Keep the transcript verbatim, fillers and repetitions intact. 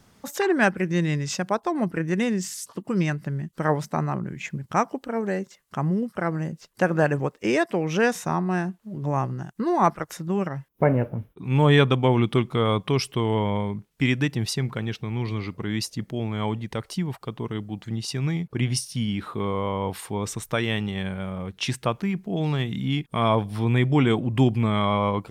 С целями определились, а потом определились с документами правоустанавливающими, как управлять, кому управлять и так далее. Вот. И это уже самое главное. Ну, а процедура? Понятно. Но я добавлю только то, что перед этим всем, конечно, нужно же провести полный аудит активов, которые будут внесены, привести их в состояние чистоты полной и в наиболее удобное